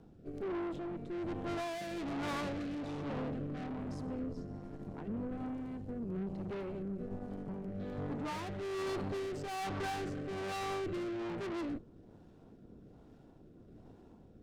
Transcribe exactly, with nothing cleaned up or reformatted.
Into the parade and all these showed across space. I knew I never meant to gain. The drive through peace, I pressed the road in the wind.